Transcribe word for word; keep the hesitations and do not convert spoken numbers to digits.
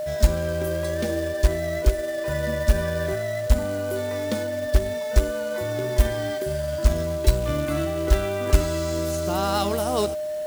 สาวเล่า